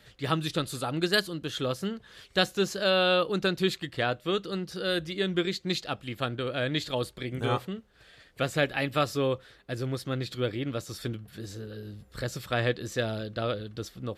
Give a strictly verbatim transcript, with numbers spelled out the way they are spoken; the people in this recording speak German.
Die haben sich dann zusammengesetzt und beschlossen, dass das äh, unter den Tisch gekehrt wird und äh, die ihren Bericht nicht abliefern, äh, nicht rausbringen ja. dürfen. Was halt einfach so, also muss man nicht drüber reden, was das für eine Pressefreiheit ist ja da, das noch